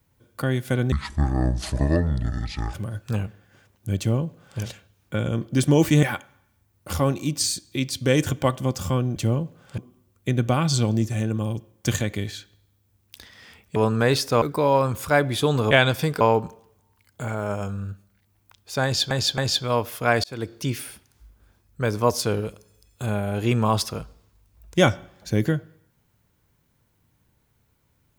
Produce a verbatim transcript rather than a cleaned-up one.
kan je verder niks meer veranderen, zeg maar. Ja. Weet je wel? Ja. Um, dus Mofi heeft ja, gewoon iets, iets beet gepakt wat gewoon, weet je wel, in de basis al niet helemaal te gek is. Ja, want meestal ook al een vrij bijzondere... Ja, en dan vind ik al... Um, zijn, ze, zijn ze wel vrij selectief met wat ze uh, remasteren. Ja, zeker.